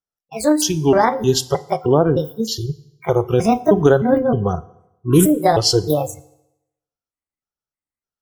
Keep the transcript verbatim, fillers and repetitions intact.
És un singular i espectacular edifici que representa un gran ull humà, l'ull de la saviesa.